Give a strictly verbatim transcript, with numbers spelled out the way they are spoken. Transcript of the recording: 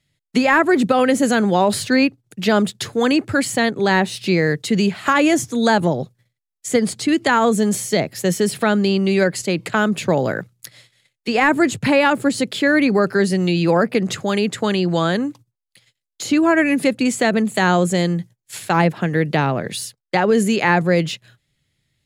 The average bonuses on Wall Street jumped twenty percent last year to the highest level since two thousand six. This is from the New York State Comptroller. The average payout for security workers in New York in twenty twenty-one, two hundred fifty-seven thousand five hundred dollars. That was the average